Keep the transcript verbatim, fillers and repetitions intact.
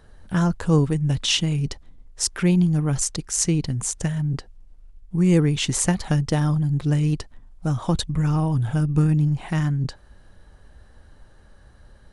alcove in that shade, screening a rustic seat and stand. Weary she sat her down and laid the hot brow on her burning hand.